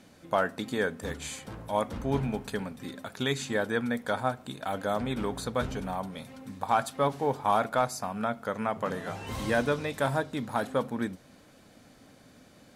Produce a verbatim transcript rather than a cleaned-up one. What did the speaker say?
Party के अध्यक्ष और पूर्व मुख्यमंत्री अखिलेश यादव ने कहा कि आगामी लोकसभा चुनाव में भाजपा को हार का सामना करना पड़ेगा। यादव ने कहा कि भाजपा पूरी